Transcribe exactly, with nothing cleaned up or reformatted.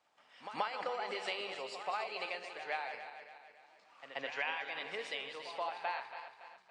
Michael and his angels fighting against the dragon, and the dragon and his angels fought back.